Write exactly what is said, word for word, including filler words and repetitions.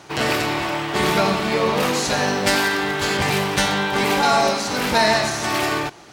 Love yourself, because the best